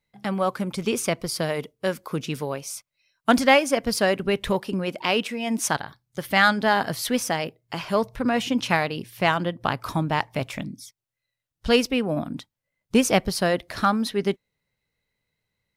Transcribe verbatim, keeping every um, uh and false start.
and welcome to this episode of Coogee Voice. On today's episode, we're talking with Adrienne Sutter, the founder of Swiss eight, a health promotion charity founded by combat veterans. Please be warned, this episode comes with a